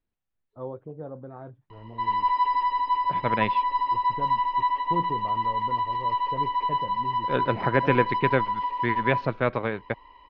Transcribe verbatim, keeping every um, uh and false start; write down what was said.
هو كده كده ربنا عارف احنا هنعمل ايه. احنا بنعيش. الكتاب اتكتب عند ربنا خلاص، الكتاب اتكتب مش ال- بيتكتب، الحاجات فاهم. اللي بتتكتب في بيحصل فيها تغير.